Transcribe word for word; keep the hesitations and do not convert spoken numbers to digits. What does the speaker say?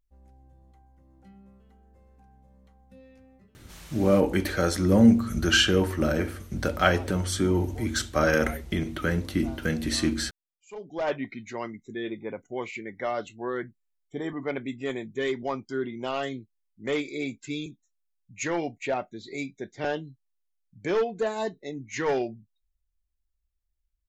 While it has long the shelf life, the items will expire in twenty twenty-six. So glad you could join me today to get a portion of God's Word. Today we're going to begin in day one thirty-nine, May eighteenth, Job chapters eight to ten. Bildad and Job